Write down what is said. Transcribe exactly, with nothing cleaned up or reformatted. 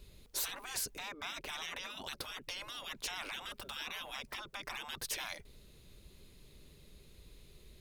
Service એ બે ખેલાડીઓ અથવા ટીમો વચ્ચે રમત દ્વારા વૈકલ્પિક રમત છે.